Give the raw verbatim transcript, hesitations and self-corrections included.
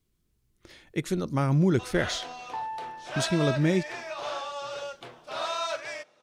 Ik vind dat maar een moeilijk vers. Misschien wel het meest...